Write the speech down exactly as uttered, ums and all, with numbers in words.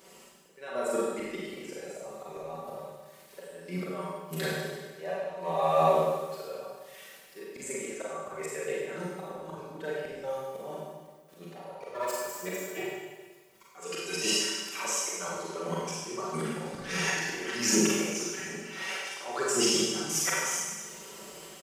Kenapa seperti itu? Saya kalau libro ya wow diese Gläser Magisterium, aber ein guter Gläser, also das ist nicht fast genauso benannt wie man die Riesengläser. Ich brauche jetzt nicht die ganz krassen.